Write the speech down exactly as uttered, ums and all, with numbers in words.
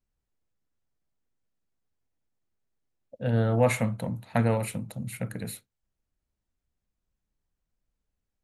آه، واشنطن، حاجة واشنطن، مش فاكر اسمه.